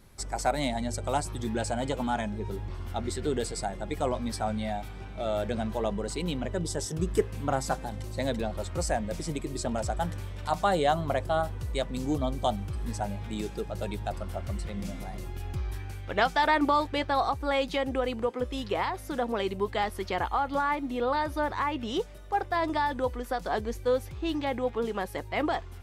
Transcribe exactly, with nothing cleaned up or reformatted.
kasarnya ya, hanya sekelas tujuh belasan aja kemarin gitu loh. Habis itu udah selesai. Tapi kalau misalnya uh, dengan kolaborasi ini mereka bisa sedikit merasakan, saya nggak bilang seratus persen, tapi sedikit bisa merasakan apa yang mereka tiap minggu nonton misalnya di YouTube atau di platform-platform streaming yang lain. Pendaftaran Bold Battle of Legends dua ribu dua puluh tiga sudah mulai dibuka secara online di Lazon I D per tanggal dua puluh satu Agustus hingga dua puluh lima September.